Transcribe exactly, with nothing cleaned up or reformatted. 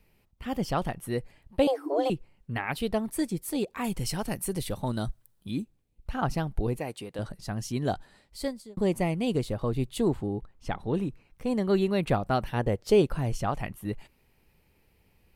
他的小毯子被狐狸拿去当自己最爱的小毯子的时候呢，咦，他好像不会再觉得很伤心了，甚至会在那个时候去祝福小狐狸可以能够因为找到他的这块小毯子